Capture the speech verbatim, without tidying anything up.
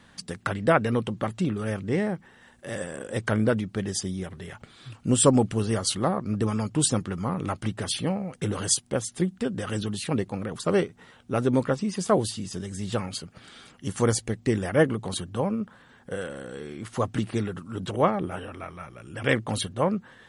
C'était candidat de notre parti, le R D R, euh, est candidat du P D C I R D A. Nous sommes opposés à cela. Nous demandons tout simplement l'application et le respect strict des résolutions des congrès. Vous savez, la démocratie, c'est ça aussi, c'est l'exigence. Il faut respecter les règles qu'on se donne. Euh, il faut appliquer le, le droit, la, la, la, la, les règles qu'on se donne.